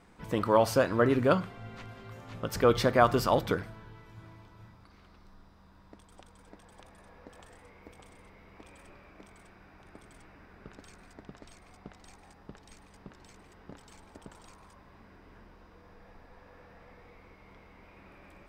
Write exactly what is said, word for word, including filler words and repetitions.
I think we're all set and ready to go. Let's go check out this altar.